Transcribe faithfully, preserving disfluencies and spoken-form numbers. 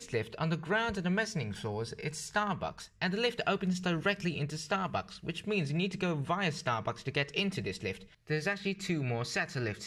lift underground on the mezzanine floors, it's Starbucks, and the lift opens directly into Starbucks, which means you need to go via Starbucks to get into this lift. There's actually two more sets of lifts